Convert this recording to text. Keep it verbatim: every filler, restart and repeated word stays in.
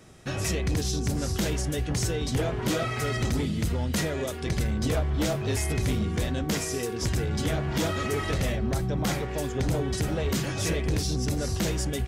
Technicians in the place make them say yup, yup, cause we you gon' tear up the game. Yup, yup, it's the V, Venomous here to stay. Yup, yup, with the M, rock the microphones with no delay. Technicians in the place make